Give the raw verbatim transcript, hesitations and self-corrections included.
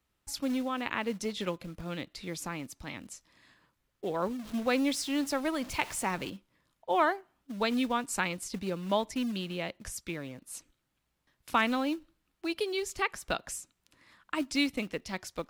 when you want to add a digital component to your science plans, or when your students are really tech savvy, or when you want science to be a multimedia experience. Finally, we can use textbooks. I do think that textbooks